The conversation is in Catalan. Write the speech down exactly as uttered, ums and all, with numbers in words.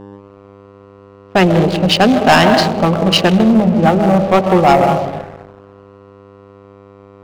Feia seixanta anys que el creixement mundial no es reculava.